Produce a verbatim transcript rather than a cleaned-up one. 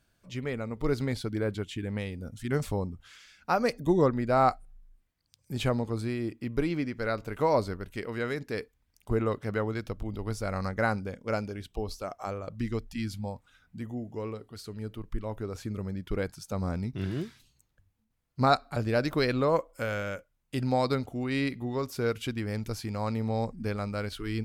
Gmail hanno pure smesso di leggerci le mail fino in fondo. A me Google mi dà, diciamo così, i brividi per altre cose, perché ovviamente quello che abbiamo detto, appunto, questa era una grande, grande risposta al bigottismo di Google, questo mio turpiloquio da sindrome di Tourette stamani. Mm-hmm. Ma al di là di quello, eh, il modo in cui Google Search diventa sinonimo dell'andare su internet,